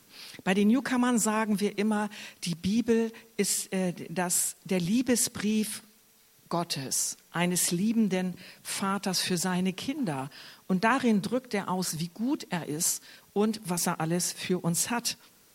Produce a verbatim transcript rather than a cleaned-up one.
Bei den Newcomern sagen wir immer, die Bibel ist äh, das, der Liebesbrief Gottes, eines liebenden Vaters für seine Kinder. Und darin drückt er aus, wie gut er ist und was er alles für uns hat.